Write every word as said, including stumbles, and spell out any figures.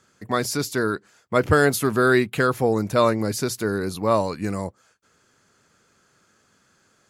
Like my sister, my parents were very careful in telling my sister as well, you know,